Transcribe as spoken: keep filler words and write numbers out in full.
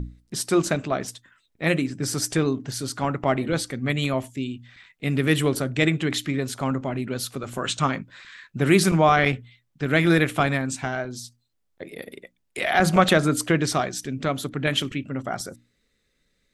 is still centralized entities. This is still, this is counterparty risk. And many of the individuals are getting to experience counterparty risk for the first time. The reason why the regulated finance has, as much as it's criticized in terms of prudential treatment of assets,